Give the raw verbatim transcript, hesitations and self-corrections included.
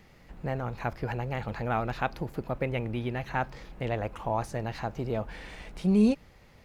แน่นอนครับคือพนักงานของทางเรานะครับถูกฝึกมาเป็นอย่างดีนะครับในหลายๆคอร์สเลยนะครับทีเดียวทีนี้